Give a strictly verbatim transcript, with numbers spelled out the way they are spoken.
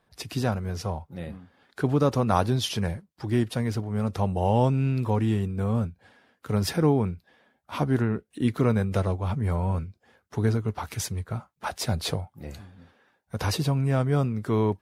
지키지 않으면서 네. 그보다 더 낮은 수준의 북의 입장에서 보면 더 먼 거리에 있는 그런 새로운 합의를 이끌어낸다라고 하면 북에서 그걸 받겠습니까? 받지 않죠. 네. 다시 정리하면 그